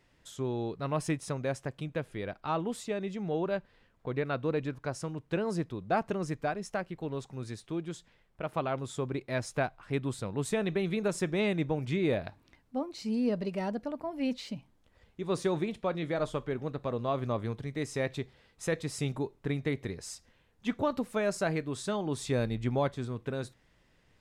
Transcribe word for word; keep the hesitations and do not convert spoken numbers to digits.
na nossa edição desta quinta-feira. A Luciane de Moura, coordenadora de Educação no Trânsito da Transitar, está aqui conosco nos estúdios para falarmos sobre esta redução. Luciane, bem-vinda à C B N, bom dia. Bom dia, obrigada pelo convite. E você, ouvinte, pode enviar a sua pergunta para o nove nove um, três sete, sete cinco três três. De quanto foi essa redução, Luciane, de mortes no trânsito